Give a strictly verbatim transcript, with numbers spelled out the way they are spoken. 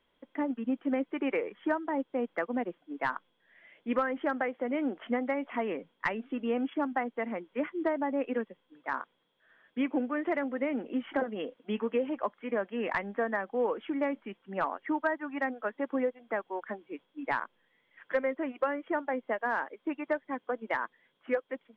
한 미니툼의 쓰리를 시험 발사했다고 말했습니다. 이번 시험 발사는 지난달 사일 아이씨비엠 시험 발사를 한 지 한 달 만에 이뤄졌습니다. 미 공군사령부는 이 실험이 미국의 핵 억지력이 안전하고 신뢰할 수 있으며 효과적이라는 것을 보여준다고 강조했습니다. 그러면서 이번 시험 발사가 세계적 사건이나 지역적